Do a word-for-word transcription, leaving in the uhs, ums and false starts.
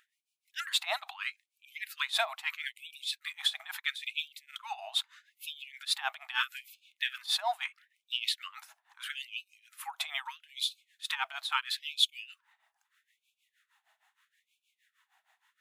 Understandably, rightfully so, taking a key significance in eighteen goals, featuring the stabbing death of Devin Selvey last month, as well as the fourteen-year-old who was stabbed outside his high school.